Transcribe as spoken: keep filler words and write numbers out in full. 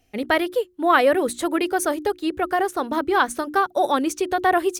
ଜାଣିପାରେ କି ମୋ ଆୟର ଉତ୍ସଗୁଡ଼ିକ ସହିତ କି ପ୍ରକାର ସମ୍ଭାବ୍ୟ ଆଶଙ୍କା ଓ ଅନିଶ୍ଚିତତା ରହିଛି?